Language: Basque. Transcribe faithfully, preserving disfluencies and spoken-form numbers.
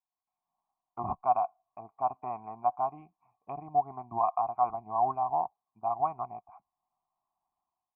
Euskara elkarteen lehendakari, herri mugimendua argal baino ahulago dagoen honetan.